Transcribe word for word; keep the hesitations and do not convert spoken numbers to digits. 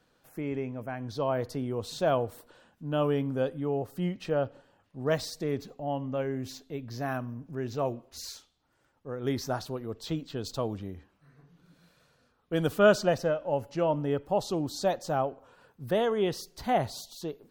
feeling of anxiety yourself, knowing that your future rested on those exam results, or at least that's what your teachers told you. In the first letter of John, the apostle sets out various tests. It